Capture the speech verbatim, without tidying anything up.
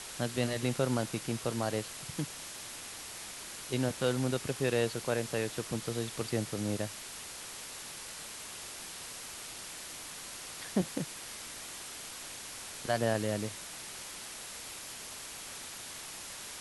Más bien el informante que informar eso. Y no todo el mundo prefiere eso, cuarenta y ocho punto seis por ciento, mira. Dale, dale, dale.